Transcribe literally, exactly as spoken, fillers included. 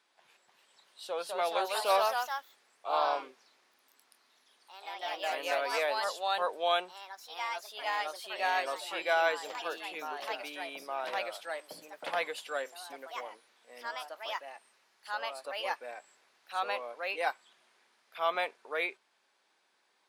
So it's so my list stuff. stuff. Um, and uh, yeah, yeah, and, uh, yeah, yeah part, one, part one. And I'll see you guys. See you guys. I'll see you guys. I'll see you guys in part two, which will be my uh, Tiger Stripes uniform. Tiger Stripes uniform and stuff like that. Comment, rate, yeah. Comment, rate, yeah. Comment, rate.